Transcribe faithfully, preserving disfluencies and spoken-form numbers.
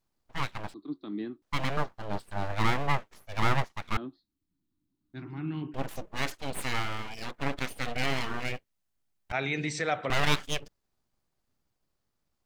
porque nosotros también tenemos nuestros grandes, grandes pecados. Hermano, por supuesto, o sea, yo creo que hasta el día de hoy alguien dice la palabra hit